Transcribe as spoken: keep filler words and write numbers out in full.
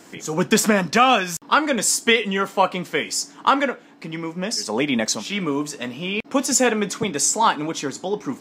So what this man does, I'm gonna spit in your fucking face. I'm gonna- Can you move, miss? There's a lady next to him. She moves, and he puts his head in between the slot in which there's bulletproof